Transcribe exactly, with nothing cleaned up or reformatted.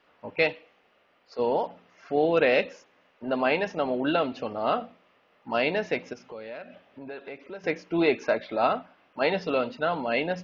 okay so four X இந்த minus நம்ம உள்ள அமிச்சோம்னா மைனஸ் எக்ஸ் ஸ்கொயர் இந்த X plus X two X ஆக்சுவலா மைனஸ் உள்ள வந்துச்சுன்னா மைனஸ்